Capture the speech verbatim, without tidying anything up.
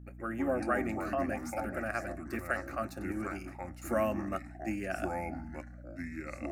where you are writing comics that are going to have a different continuity from the uh,